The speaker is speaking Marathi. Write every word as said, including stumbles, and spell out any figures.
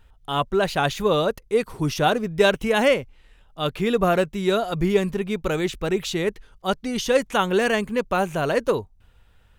आपला शाश्वत एक हुशार विद्यार्थी आहे! अखिल भारतीय अभियांत्रिकी प्रवेश परीक्षेत अतिशय चांगल्या रँकने पास झालाय तो.